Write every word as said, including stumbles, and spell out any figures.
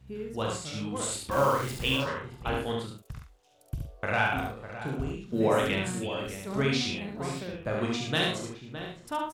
was to spur his patron, Alfonso to war against the Thracians, by which he meant